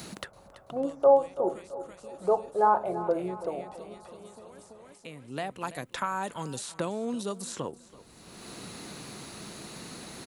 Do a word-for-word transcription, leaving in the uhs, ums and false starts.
Miso soup, dokla and burrito. And lap like a tide on the stones of the slope.